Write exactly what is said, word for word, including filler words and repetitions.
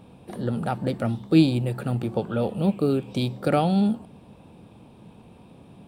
ลำดับได้ปรำปีในขนมปีพบโลกนู้คือตีกร้อง